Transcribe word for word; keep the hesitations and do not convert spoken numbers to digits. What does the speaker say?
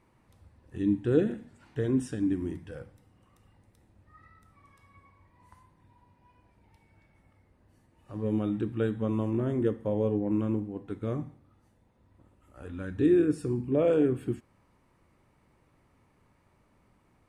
into ten centimeter. அப்போ multiply பண்ணோம்னா இங்கே பவர் ஒன்னு போட்டுக்கோ, இல்லாட்டி சிம்பிளாக ஃபிஃப்டி